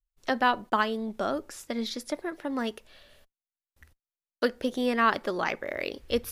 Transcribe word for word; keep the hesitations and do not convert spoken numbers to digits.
about buying books that is just different from like like picking it out at the library. It's